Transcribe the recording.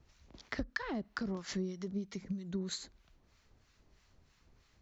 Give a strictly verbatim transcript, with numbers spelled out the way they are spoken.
какая кровь у ядовитых медуз